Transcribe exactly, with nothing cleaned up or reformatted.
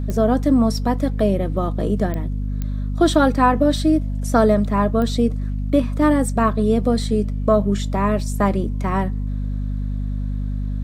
تظاهرات مثبت غیر واقعی دارد. خوشحال‌تر باشید، سالم‌تر باشید، بهتر از بقیه باشید، باهوش‌تر، سریع‌تر.